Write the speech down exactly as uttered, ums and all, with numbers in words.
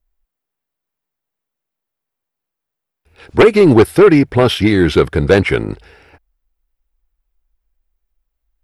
Breaking with thirty plus years of convention,